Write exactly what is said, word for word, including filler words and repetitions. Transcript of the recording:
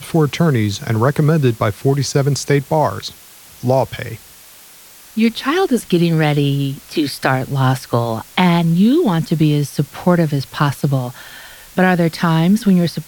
for attorneys and recommended by forty-seven state bars. LawPay. Your child is getting ready to start law school, and you want to be as supportive as possible. But are there times when your